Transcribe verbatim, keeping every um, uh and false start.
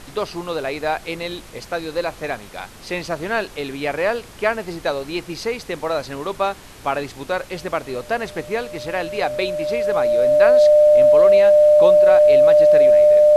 dos uno de la ida en el Estadio de la Cerámica. Sensacional el Villarreal, que ha necesitado dieciséis temporadas en Europa para disputar este partido tan especial que será el día veintiséis de mayo en Dansk, en Polonia, contra el Manchester United.